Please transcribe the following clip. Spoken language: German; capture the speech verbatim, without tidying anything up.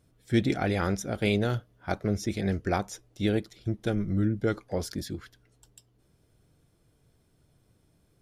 Für die Allianz Arena hat man sich einen Platz direkt hinterm Mühlberg ausgesucht.